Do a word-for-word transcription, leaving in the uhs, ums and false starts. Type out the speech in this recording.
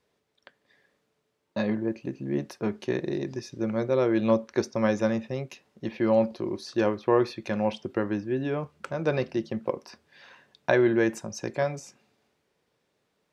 I will wait a little bit. Okay, this is the model. I will not customize anything. If you want to see how it works, you can watch the previous video and then I click import. I will wait some seconds.